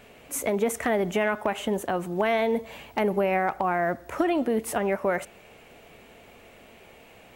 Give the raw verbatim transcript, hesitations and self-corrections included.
and just kind of the general questions of when and where are putting boots on your horse.